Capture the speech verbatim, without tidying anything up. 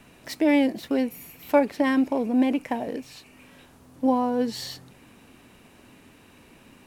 experience with, for example, the medicos was